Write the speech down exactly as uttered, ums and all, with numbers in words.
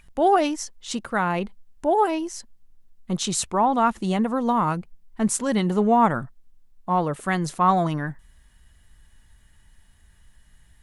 "Boys!" she cried. "Boys!" And she sprawled off the end of her log and slid into the water, all her friends following her.